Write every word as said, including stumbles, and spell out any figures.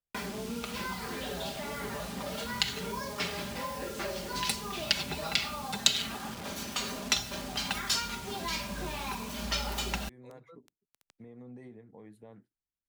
Çok memnun değilim. O yüzden